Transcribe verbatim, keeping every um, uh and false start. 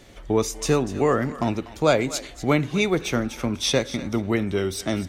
was still warm on the plate when he returned from checking the windows and